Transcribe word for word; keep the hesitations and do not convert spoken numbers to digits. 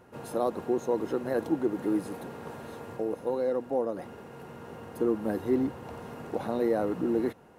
salaada kuu soo gasho meelaad ku gabagabaysato oo waxoogaa yaro boodha leh talo maad heli waxaan la yaabay dhul laga